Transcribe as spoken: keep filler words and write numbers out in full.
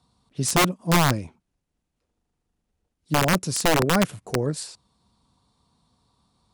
He said only, "You want to see your wife, of course."